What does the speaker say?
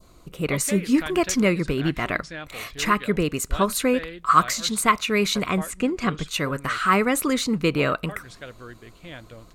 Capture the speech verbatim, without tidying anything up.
So you can get to know your baby better. Track your baby's pulse rate, oxygen saturation, and skin temperature with the high-resolution video. And